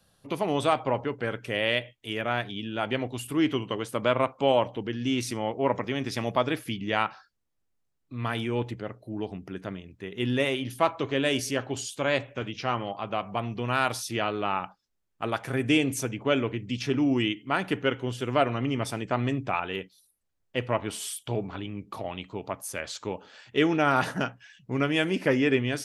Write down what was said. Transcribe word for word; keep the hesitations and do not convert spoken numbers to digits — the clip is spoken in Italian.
molto famosa proprio perché era il abbiamo costruito tutto questo bel rapporto bellissimo, ora praticamente siamo padre e figlia, ma io ti perculo completamente. E lei, il fatto che lei sia costretta, diciamo, ad abbandonarsi alla, alla credenza di quello che dice lui, ma anche per conservare una minima sanità mentale, è proprio sto malinconico pazzesco. E una, una mia amica ieri mi ha